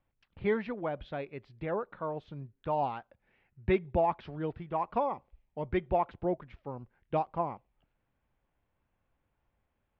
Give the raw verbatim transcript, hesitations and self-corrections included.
here's your website. It's Derek Carlson dot big box realty dot com or big box brokerage firm dot com.